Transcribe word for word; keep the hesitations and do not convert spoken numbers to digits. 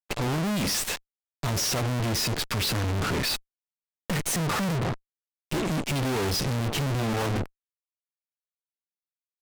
policed a seventy-six percent increase. It's incredible. It, it is, and it can be more